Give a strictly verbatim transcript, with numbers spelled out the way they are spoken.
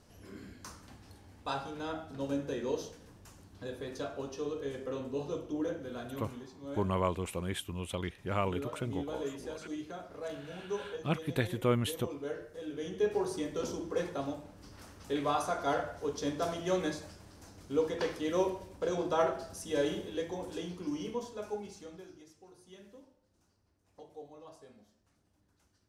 Página noventa y dos, de fecha ocho, eh, perdón, dos de octubre del año dos mil diecinueve. Kunnanvaltuuston istuntosali ja hallituksen kokous. Arkkitehtitoimisto el veinte por ciento de su préstamo, él va a sacar ochenta millones. Lo que te quiero preguntar, si ahí le, le incluimos la comisión del diez por ciento o cómo lo hacemos.